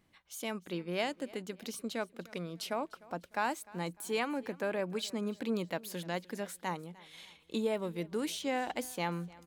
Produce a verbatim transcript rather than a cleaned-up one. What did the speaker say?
Всем привет! Это «Депрессничок под коньячок», подкаст на темы, которые обычно не принято обсуждать в Казахстане. И я его ведущая Асем.